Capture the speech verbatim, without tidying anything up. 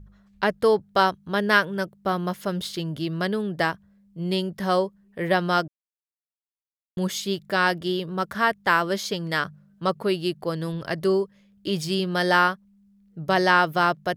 ꯑꯇꯣꯞꯄ ꯃꯅꯥꯛ ꯅꯛꯄ ꯃꯐꯝꯁꯤꯡꯒꯤ ꯃꯅꯨꯡꯗ ꯅꯤꯡꯊꯧ ꯔꯥꯃꯥꯘ꯭ꯔ ꯃꯨꯁꯤꯀꯥꯒꯤ ꯃꯈꯥꯇꯥꯕꯁꯤꯡꯅ ꯃꯈꯣꯏꯒꯤ ꯀꯣꯅꯨꯡ ꯑꯗꯨ ꯏꯓꯤꯃꯥꯂꯥ ꯚꯥꯂꯥꯚꯥꯄꯠꯇ